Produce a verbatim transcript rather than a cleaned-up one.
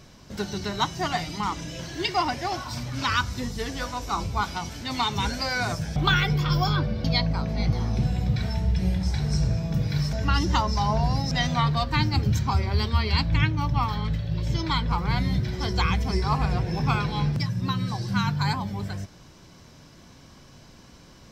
嘟嘟嘟甩出嚟啊嘛！呢個係種壓住少少嗰嚿骨啊，要慢慢掠。饅頭啊，一嚿咩啫？饅頭冇另外嗰間咁脆啊，另外有一間嗰個燒饅頭咧，佢炸脆咗佢，好香咯。一蚊龍蝦睇下好唔好食？